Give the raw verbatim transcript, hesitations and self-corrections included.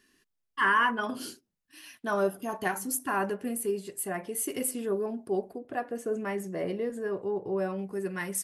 Ah, não. Não, eu fiquei até assustada. Eu pensei, será que esse, esse jogo é um pouco para pessoas mais velhas ou, ou é uma coisa mais